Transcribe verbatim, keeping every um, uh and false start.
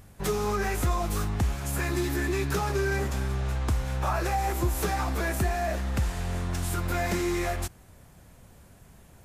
Tous les autres, c'est ni vu ni connu. Allez vous faire baiser, ce pays est